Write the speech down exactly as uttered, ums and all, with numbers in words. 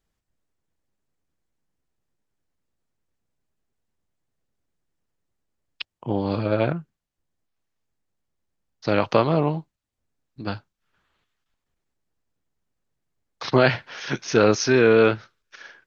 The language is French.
Ouais, ça a l'air pas mal, hein? Bah, ouais, c'est assez, euh,